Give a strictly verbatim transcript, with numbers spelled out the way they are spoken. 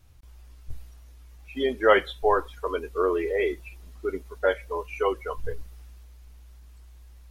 She enjoyed sports from an early age, including professional show jumping.